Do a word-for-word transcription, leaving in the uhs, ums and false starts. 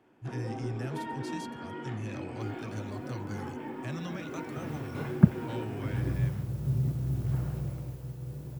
øh, i en nærmest grotesk retning her over den her lockdown-periode. Han er normalt ret gråhåret, og øh,